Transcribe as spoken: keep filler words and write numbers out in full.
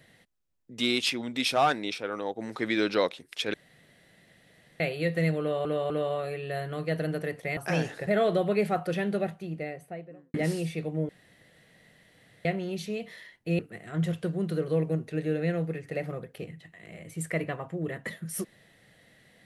dieci undici anni c'erano comunque i videogiochi. C'era- Ok, io tenevo lo- lo- lo- il Nokia trentatré trenta Snake, però dopo che hai fatto cento partite, stai per gli amici comunque, gli amici, e eh, a un certo punto te lo tolgono, te lo toglievano pure il telefono perché cioè, eh, si scaricava pure.